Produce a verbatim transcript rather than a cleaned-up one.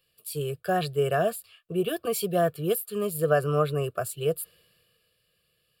Ти каждый раз берет на себя ответственность за возможные последствия.